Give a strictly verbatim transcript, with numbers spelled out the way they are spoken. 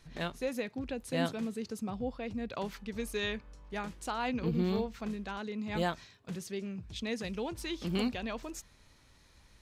ja. sehr, sehr guter Zins, ja. wenn man sich das mal hochrechnet auf gewisse ja, Zahlen irgendwo mhm. von den Darlehen her. Ja. Und deswegen schnell sein lohnt sich. Mhm. Kommt gerne auf uns.